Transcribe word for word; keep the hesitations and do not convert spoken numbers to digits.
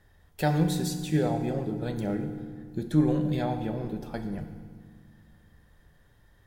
Carnoul se situe à environ de Brignoles, de Toulon et à environ de Draguignan.